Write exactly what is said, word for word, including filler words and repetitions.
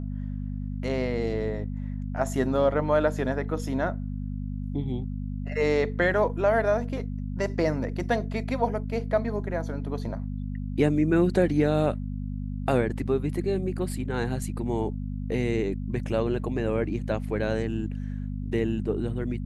eh, haciendo remodelaciones de cocina. Ujú. Eh, pero la verdad es que depende. ¿Qué tan, qué, qué vos, lo- qué cambios vos querés hacer en tu cocina? Y a mí me gustaría, a ver, tipo, viste que mi cocina es así como eh, mezclado con el comedor y está fuera del, del, do- los dormitorios.